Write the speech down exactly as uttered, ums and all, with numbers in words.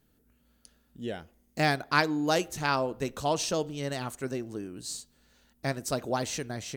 Yeah. And I liked how they call Shelby in after they lose. And it's like, why shouldn't I sh-